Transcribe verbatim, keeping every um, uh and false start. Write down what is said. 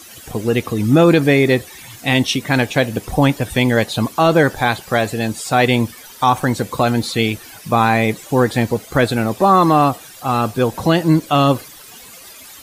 politically motivated. And she kind of tried to point the finger at some other past presidents, citing offerings of clemency by, for example, President Obama, uh, Bill Clinton, of